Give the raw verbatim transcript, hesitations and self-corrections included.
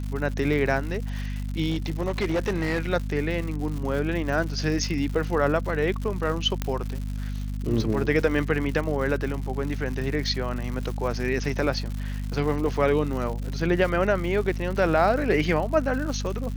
una tele grande. Y tipo no quería tener la tele en ningún mueble ni nada, entonces decidí perforar la pared y comprar un soporte. Un uh-huh. soporte que también permita mover la tele un poco en diferentes direcciones, y me tocó hacer esa instalación. Eso por ejemplo fue algo nuevo. Entonces le llamé a un amigo que tenía un taladro y le dije, vamos a mandarle nosotros.